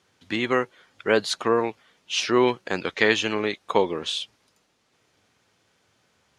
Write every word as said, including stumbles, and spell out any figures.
Beaver, red squirrel, shrew and occasionally cougars.